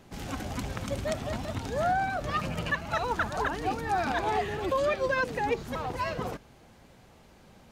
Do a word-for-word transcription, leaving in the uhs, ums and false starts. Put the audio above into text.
Oh, buddy. Oh, look at those guys.